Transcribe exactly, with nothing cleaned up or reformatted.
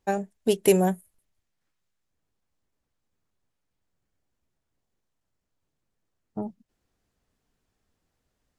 víctima.